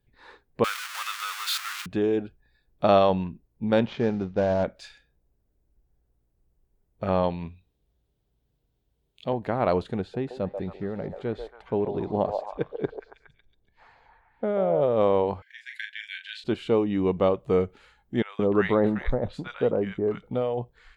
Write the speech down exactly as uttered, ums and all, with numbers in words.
But one of the listeners did um, mention that. Um, oh God, I was going to say something here and I just totally lost it. Oh, I think I do that just to show you about the, you know, the, the brain, brain cramps that I, that I get. No,